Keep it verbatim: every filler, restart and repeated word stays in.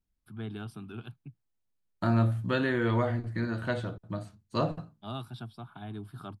في بالي اصلا دلوقتي. انا في بالي واحد كده خشب مثلا، صح؟ اه خشب صح عادي، وفي